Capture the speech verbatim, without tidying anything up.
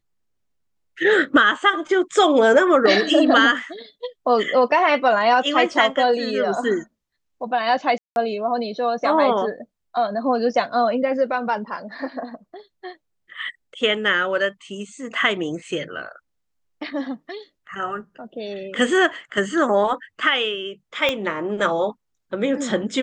马上就中了，那么容易吗？我我刚才本来要猜巧克力了，是不是？我本来要猜巧克力，然后你说小孩子，嗯、哦，然后我就想，嗯，应该是棒棒糖。天哪，我的提示太明显了。好 ，OK。可是可是哦，太太难了哦，很没有成就